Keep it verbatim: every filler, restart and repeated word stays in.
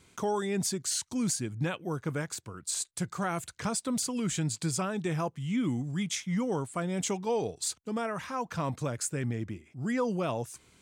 Corient's exclusive network of experts to craft custom solutions designed to help you reach your financial goals, no matter how complex they may be. Real wealth